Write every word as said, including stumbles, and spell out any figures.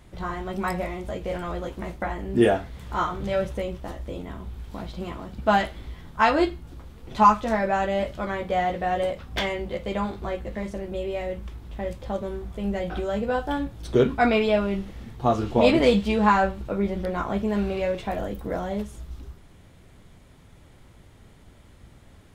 time. Like, my parents, like, they don't always like my friends. Yeah. Um, they always think that they know who I should hang out with. But I would talk to her about it, or my dad about it, and if they don't like the person, maybe I would try to tell them things I do like about them. It's good. Or maybe I would... Positive quality. Maybe they do have a reason for not liking them. Maybe I would try to, like, realize.